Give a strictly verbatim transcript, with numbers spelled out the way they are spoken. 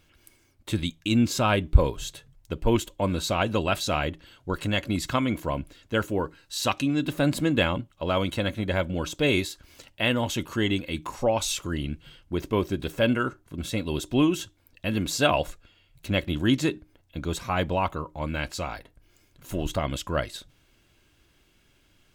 to the inside post, the post on the side, the left side, where Konechny's coming from, therefore sucking the defenseman down, allowing Konechny to have more space, and also creating a cross screen with both the defender from the Saint Louis Blues and himself. Konechny reads it and goes high blocker on that side. Fools Thomas Greiss.